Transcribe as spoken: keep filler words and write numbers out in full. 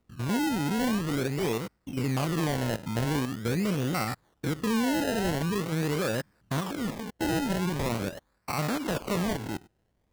இருந்து இது மாதிரியான வெள்ளம் எல்லாம் எப்படியே வந்துருக்கிறத நடந்து போவாங்க. அதான் கஷ்டமா இருக்கு.